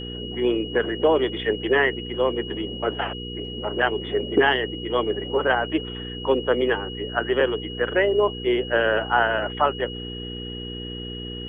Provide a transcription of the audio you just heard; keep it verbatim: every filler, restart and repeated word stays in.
di un territorio di centinaia di chilometri quadrati, parliamo di centinaia di chilometri quadrati contaminati a livello di terreno e eh, a falde